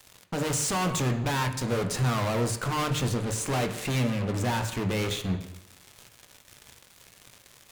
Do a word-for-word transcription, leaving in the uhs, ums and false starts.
As I sauntered back to the hotel, I was conscious of a slight feeling of exacerbation.